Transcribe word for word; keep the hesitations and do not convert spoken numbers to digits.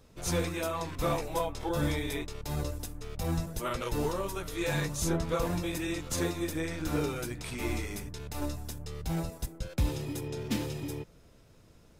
Tell y'all about my bread. Round the world, if you ask about me, they tell you they love the kid.